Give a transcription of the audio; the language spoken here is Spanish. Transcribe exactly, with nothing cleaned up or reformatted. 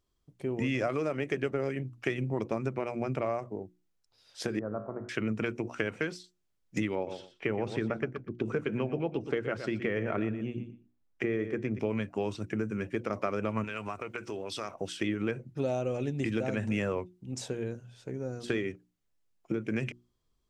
Qué Y bueno. algo también que yo creo im- que es importante para un buen trabajo sería la conexión entre tus jefes y vos. Que vos sientas que tu, tu jefe, no como tu jefe así, que es alguien que, que te impone cosas, que le tenés que tratar de la manera más respetuosa posible Claro, alguien y le tenés distante. miedo. Sí, exactamente. Sí, le tenés que